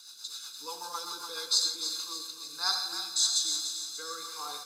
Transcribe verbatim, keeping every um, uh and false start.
lower eyelid bags to be improved, and that leads to very high